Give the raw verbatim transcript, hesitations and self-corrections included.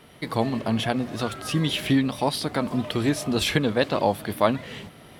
gekommen und anscheinend ist auch ziemlich vielen Rostockern und Touristen das schöne Wetter aufgefallen.